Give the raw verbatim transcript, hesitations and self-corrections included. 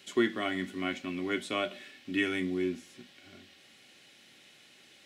sweep rating information on the website, dealing with